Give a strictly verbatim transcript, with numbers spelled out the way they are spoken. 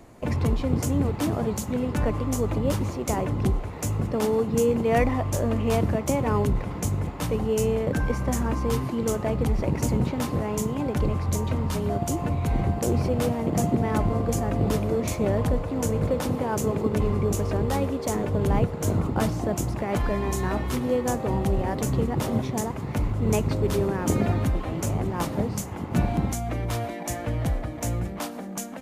Extensions नहीं होती, originally cutting होती है इसी टाइप की। तो ये लेयर्ड हेयर कट है राउंड, तो ये इस तरह से फील होता है कि जैसे एक्सटेंशंस लगाएंगी हैं लेकिन एक्सटेंशंस नहीं होती। तो इसीलिए मैंने कहा कि मैं आप लोगों के साथ ये वीडियो शेयर करती हूँ। उम्मीद करती हूँ कि आप लोगों को मेरी वीडियो पसंद आएगी। चैनल को लाइक और सब्सक्राइब करना ना भूलिएगा। तो हमें याद रखिएगा, इंशाल्लाह नेक्स्ट वीडियो में आपके साथ मिलेंगे। अल्लाह हाफ़िज़।